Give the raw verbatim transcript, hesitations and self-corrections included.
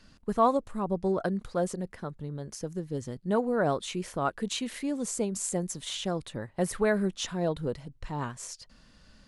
With all the probable unpleasant accompaniments of the visit, nowhere else, she thought, could she feel the same sense of shelter as where her childhood had passed.